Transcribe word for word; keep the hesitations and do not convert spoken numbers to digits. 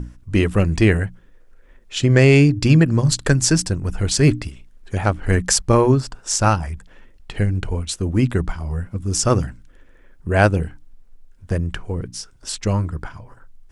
be a frontier, she may deem it most consistent with her safety to have her exposed side turned towards the weaker power of the Southern, rather than towards the stronger power